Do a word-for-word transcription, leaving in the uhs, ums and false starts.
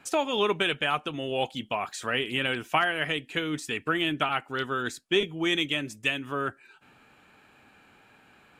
Let's talk a little bit about the Milwaukee Bucks, right? You know, they fire their head coach. They bring in Doc Rivers. Big win against Denver.